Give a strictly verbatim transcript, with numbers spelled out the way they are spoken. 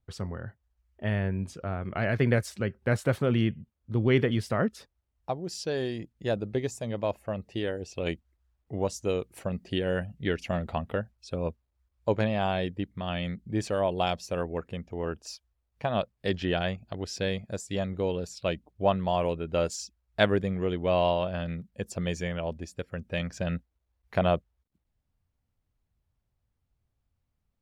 somewhere. And um, I, I think that's like that's definitely the way that you start. I would say, yeah, the biggest thing about frontier is like, what's the frontier you're trying to conquer? So OpenAI, DeepMind, these are all labs that are working towards kind of A G I, I would say, as the end goal is like one model that does everything really well and it's amazing at all these different things, and kind of